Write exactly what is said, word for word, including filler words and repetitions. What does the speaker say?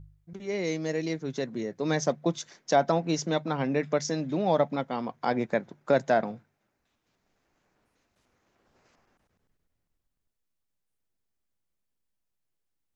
भी है, यही मेरे लिए फ्यूचर भी है, तो मैं सब कुछ चाहता हूँ कि इसमें अपना हंड्रेड परसेंट दूं और अपना काम आगे कर करता रहूं।